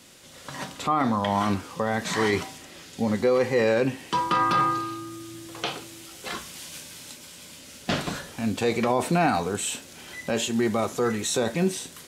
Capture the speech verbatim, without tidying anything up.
timer on, we're actually going to go ahead and take it off now. There's that should be about thirty seconds.